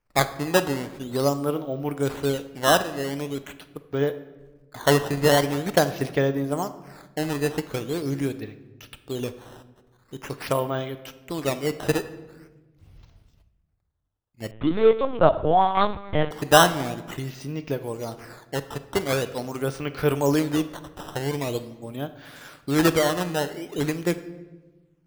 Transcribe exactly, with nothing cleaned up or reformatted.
aklında bulunsun. Yılanların omurgası var ve onu böyle tutup böyle halsizler gibi bir tane silkelediğin zaman omurgası kırılıyor, ölüyor direkt. Tutup böyle çok çalmaya tuttuğun zaman böyle kırı... Ne biliyordum da o an eskiden yani kesinlikle korkan. O tuttum, evet omurgasını kırmalıyım deyip vurmadım onu ya. Öyle bir anım var, elimde